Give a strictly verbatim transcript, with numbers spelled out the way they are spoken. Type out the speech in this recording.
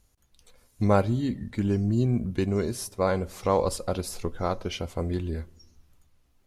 Marie Guillemine Benoist war eine Frau aus aristokratischer Familie.